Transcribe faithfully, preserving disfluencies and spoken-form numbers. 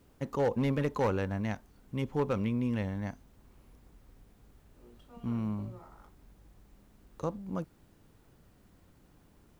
ไอ้โกรธนี่ไม่ได้โกรธเลยนะเนี่ยนี่พูดแบบนิ่งๆเลยนะเนี่ยอืมก็มา